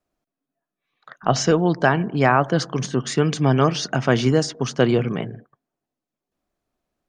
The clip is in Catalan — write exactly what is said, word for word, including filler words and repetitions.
Al seu voltant hi ha altres construccions menors afegides posteriorment.